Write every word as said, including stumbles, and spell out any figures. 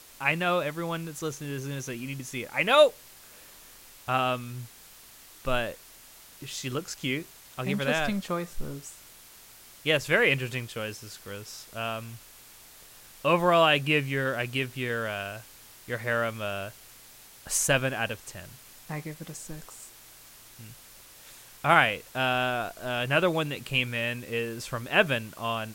I know everyone that's listening to this is going to say, you need to see it. I know! Um, but she looks cute. I'll give her that. Interesting choices. Yes, very interesting choices, Chris. Um, overall, I give your I give your uh, your harem a, a seven out of ten. I give it a six. Hmm. All right. Uh, uh, another one that came in is from Evan on